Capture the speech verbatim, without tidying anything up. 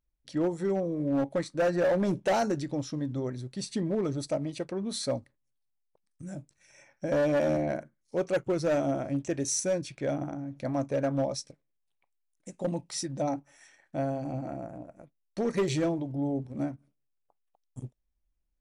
que houve uma quantidade aumentada de consumidores, o que estimula justamente a produção, né? É, outra coisa interessante que a, que a matéria mostra é como que se dá ah, por região do globo, né?